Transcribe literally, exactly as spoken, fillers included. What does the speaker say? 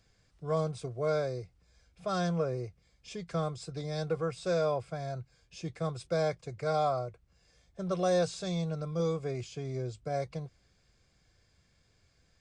runs away. Finally, she comes to the end of herself and she comes back to God. In the last scene in the movie, she is back in